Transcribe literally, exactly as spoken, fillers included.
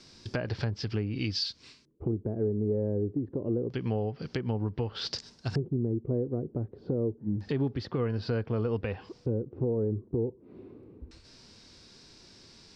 He's better defensively. He's probably better in the air. He's got a little bit more, a bit more robust. I think he may play it right back, so mm. it will be squaring the circle a little bit for, for him. But